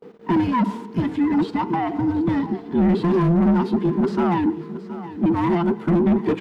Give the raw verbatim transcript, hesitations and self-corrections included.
If you're gonna step back from the net, you're saying we're not some people aside. You know, I have a pretty big picture.